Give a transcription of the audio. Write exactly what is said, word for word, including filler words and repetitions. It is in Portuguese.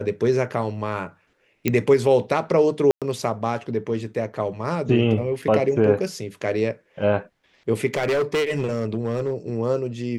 depois acalmar e depois voltar para outro ano sabático depois de ter acalmado, Sim, então eu ficaria um pouco assim, ficaria, é. eu ficaria alternando um ano, um ano de